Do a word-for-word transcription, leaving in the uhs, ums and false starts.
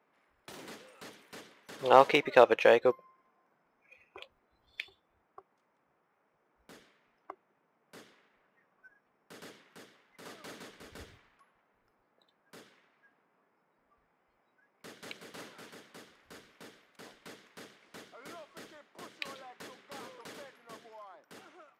I'll keep you covered, Jacob.